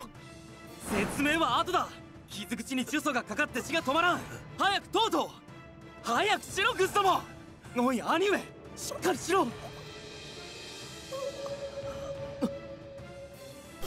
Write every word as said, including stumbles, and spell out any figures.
説明は後だ。傷口に呪詛がかかって血が止まらん。早くとうとう早くしろグッドも。おい兄上、しっかりしろ。